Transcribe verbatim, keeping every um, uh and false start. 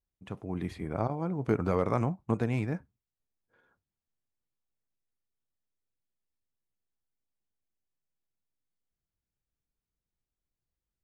Mucha publicidad o algo, pero la verdad no, no tenía idea.